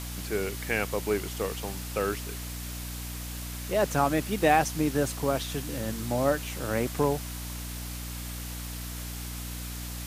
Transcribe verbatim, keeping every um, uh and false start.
to camp. I believe it starts on Thursday. Yeah, Tommy, if you'd asked me this question in March or April,